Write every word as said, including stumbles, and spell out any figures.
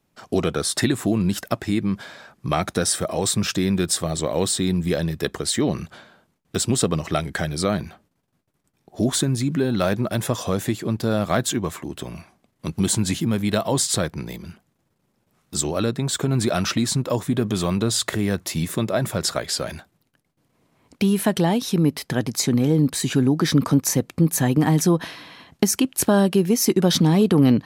oder das Telefon nicht abheben, mag das für Außenstehende zwar so aussehen wie eine Depression, es muss aber noch lange keine sein. Hochsensible leiden einfach häufig unter Reizüberflutung und müssen sich immer wieder Auszeiten nehmen. So allerdings können sie anschließend auch wieder besonders kreativ und einfallsreich sein. Die Vergleiche mit traditionellen psychologischen Konzepten zeigen also, es gibt zwar gewisse Überschneidungen,